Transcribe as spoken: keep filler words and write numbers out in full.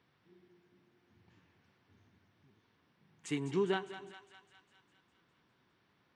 Sin duda,